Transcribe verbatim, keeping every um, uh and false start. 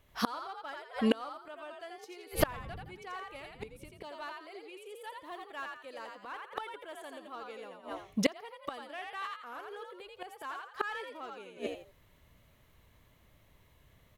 हम अपन नव प्रवर्तनशील स्टार्टअप विचारकेँ विकसित करबाक लेल वीसीसँ धन प्राप्त केलाक बाद बड्ड प्रसन्न भऽ गेलहुँ जखन पन्द्रहटा आन लोकनिक प्रस्ताव खारिज भऽ गेल।